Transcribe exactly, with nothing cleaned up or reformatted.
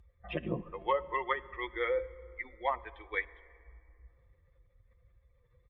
छो? The work will wait, Kruger. You wanted to wait.